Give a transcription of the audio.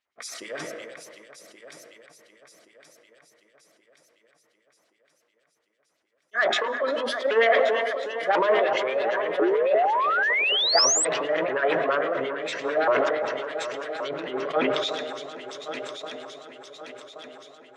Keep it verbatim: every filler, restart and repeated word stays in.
Ya çok uzun süre zaman yaşıyor. Yaptıklarımın ayıplarını demiş bana.